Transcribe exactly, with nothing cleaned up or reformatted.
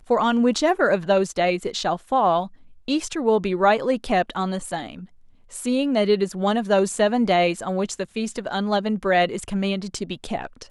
For on whichever of those days it shall fall, Easter will be rightly kept on the same, seeing that it is one of those seven days on which the Feast of Unleavened Bread is commanded to be kept.